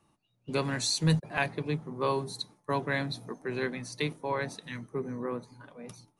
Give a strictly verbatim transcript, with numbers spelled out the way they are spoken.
Governor Smith actively proposed programs for preserving state forests and improving roads and highways.